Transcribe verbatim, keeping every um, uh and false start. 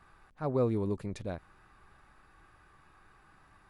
how well you are looking today.